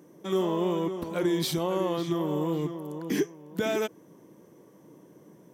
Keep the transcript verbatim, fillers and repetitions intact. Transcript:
پریشان و در